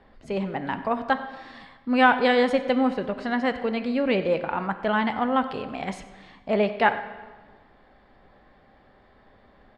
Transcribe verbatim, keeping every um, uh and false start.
Siihen mennään kohta. Ja, ja, ja sitten muistutuksena se, että kuitenkin juridiikan ammattilainen on lakimies. Elikkä